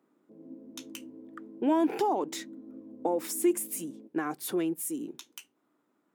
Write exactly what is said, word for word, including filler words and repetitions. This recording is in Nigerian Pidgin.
One third of sixty na twenty.